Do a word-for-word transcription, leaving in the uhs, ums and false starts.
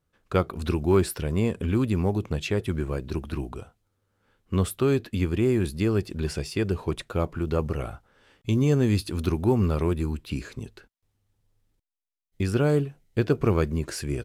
Как в другой стране люди могут начать убивать друг друга. Но стоит еврею сделать для соседа хоть каплю добра, и ненависть в другом народе утихнет. Израиль – это проводник света.